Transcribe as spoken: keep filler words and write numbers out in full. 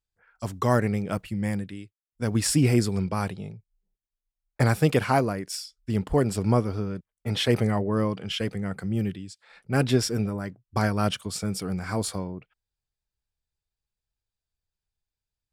of gardening up humanity that we see Hazel embodying. And I think it highlights the importance of motherhood in shaping our world and shaping our communities, not just in the like biological sense or in the household,